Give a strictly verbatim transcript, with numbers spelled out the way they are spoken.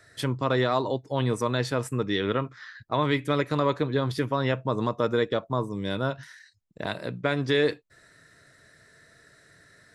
Şimdi parayı al on yıl sonra yaşarsın da diyebilirim. Ama büyük ihtimalle kana bakacağım için falan yapmazdım. Hatta direkt yapmazdım yani. Yani bence